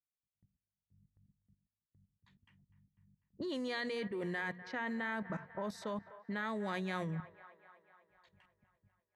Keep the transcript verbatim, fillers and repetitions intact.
Ịnyịnya na-edo na-acha na-agba ọsọ n'ọwụwa anyanwụ.